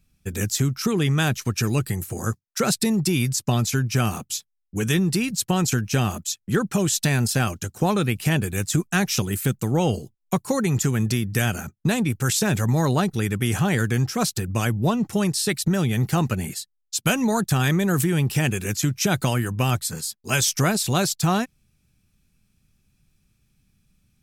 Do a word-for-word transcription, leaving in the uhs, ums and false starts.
Candidates who truly match what you're looking for trust Indeed sponsored jobs. With Indeed sponsored jobs, your post stands out to quality candidates who actually fit the role. According to Indeed data, ninety percent are more likely to be hired and trusted by one point six million companies. Spend more time interviewing candidates who check all your boxes. Less stress, less time.